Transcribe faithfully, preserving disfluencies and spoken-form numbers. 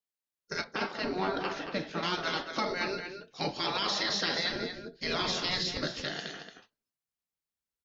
Le patrimoine architectural de la commune comprend l'ancien Saline et l'ancien cimetière.